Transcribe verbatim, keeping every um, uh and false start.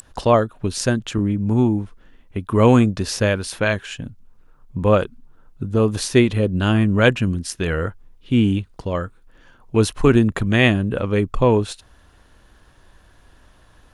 Clark was sent to remove a growing dissatisfaction. But though the state had nine regiments there, he, Clark, was put in command of a post